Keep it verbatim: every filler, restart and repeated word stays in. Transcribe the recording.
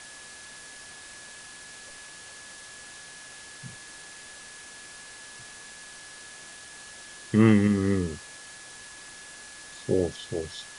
うんうんうん。そうそうそ